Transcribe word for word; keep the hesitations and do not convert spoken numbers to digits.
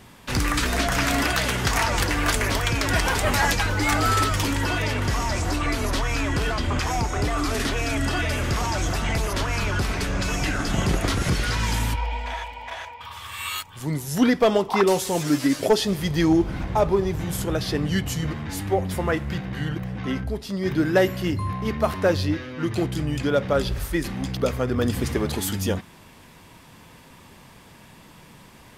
Vous ne voulez pas manquer l'ensemble des prochaines vidéos? Abonnez-vous sur la chaîne YouTube Sport for My Pitbull et continuez de liker et partager le contenu de la page Facebook afin de manifester votre soutien.